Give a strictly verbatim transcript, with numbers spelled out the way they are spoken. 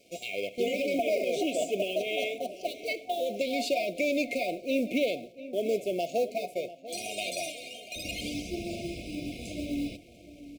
哎呀，你们到底是什么呢？我等一下给你看影片，我们怎么喝咖啡。来来来。